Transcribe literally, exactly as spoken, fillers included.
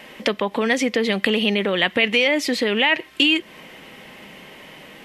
topó con una situación que le generó la pérdida de su celular y